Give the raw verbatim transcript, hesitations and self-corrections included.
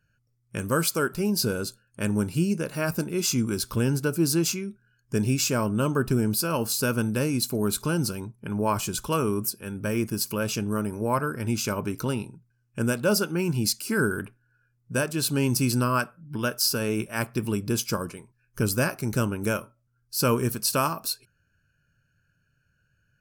And verse thirteen says, And when he that hath an issue is cleansed of his issue, then he shall number to himself seven days for his cleansing, and wash his clothes, and bathe his flesh in running water, and he shall be clean. And that doesn't mean he's cured. That just means he's not, let's say, actively discharging, because that can come and go. So if it stops,